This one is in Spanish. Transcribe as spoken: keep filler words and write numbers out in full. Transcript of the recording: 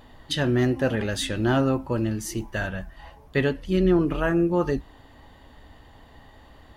estrechamente relacionado con el sitar, pero tiene un rango de